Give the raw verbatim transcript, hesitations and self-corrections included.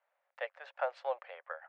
Take this pencil and paper.